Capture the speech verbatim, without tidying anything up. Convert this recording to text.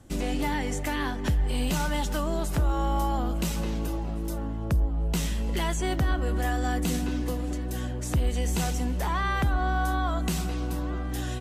Я искал ее между строк, для себя выбрал один путь среди сотен дорог.